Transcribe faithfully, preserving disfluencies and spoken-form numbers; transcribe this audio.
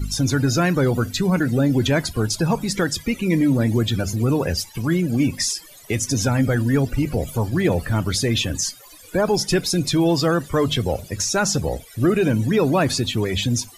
Lessons are designed by over two hundred language experts to help you start speaking a new language in as little as three weeks. It's designed by real people for real conversations. Babbel's tips and tools are approachable, accessible, rooted in real-life situations,